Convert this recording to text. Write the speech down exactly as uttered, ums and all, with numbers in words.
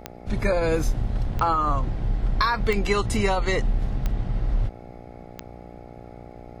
because um, I've been guilty of it.